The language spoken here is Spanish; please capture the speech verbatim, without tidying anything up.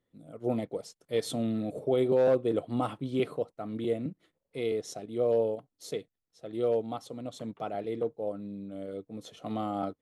RuneQuest. Es un juego de los más viejos también. Eh, salió, sí, salió más o menos en paralelo con, eh, ¿cómo se llama?